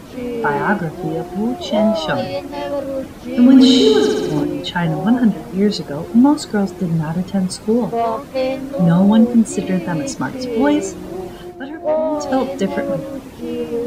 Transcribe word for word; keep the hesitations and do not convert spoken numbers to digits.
Biography of Wu Chengsheng. And when she was born in China one hundred years ago, most girls did not attend school. No one considered them as smart as boys, but her parents felt differently.